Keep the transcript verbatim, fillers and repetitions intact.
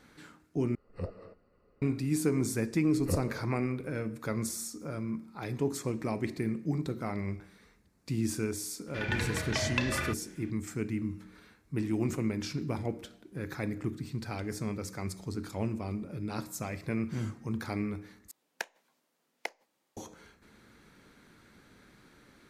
Und in diesem Setting sozusagen kann man äh, ganz ähm, eindrucksvoll, glaube ich, den Untergang dieses, äh, dieses Regimes, das eben für die Millionen von Menschen überhaupt äh, keine glücklichen Tage, sondern das ganz große Grauen waren, äh, nachzeichnen mhm. und kann